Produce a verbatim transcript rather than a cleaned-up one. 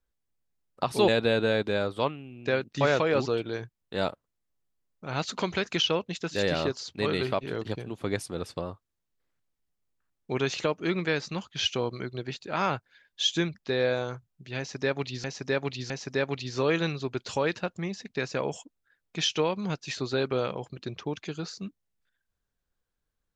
Ach so, Oh, der, der, der, der der, die Sonnenfeuer-Dude. Feuersäule. Ja, Hast du komplett geschaut? Nicht, dass ja, ich dich ja. jetzt Nee, nee, spoilere ich hab, hier, ich hab okay. nur vergessen, wer das war. Oder ich glaube, irgendwer ist noch gestorben, irgendeine wichtige. Ah, stimmt, der, wie heißt der, der, wo die, heißt der, der, wo die, heißt der, der, wo die Säulen so betreut hat, mäßig, der ist ja auch gestorben, hat sich so selber auch mit den Tod gerissen.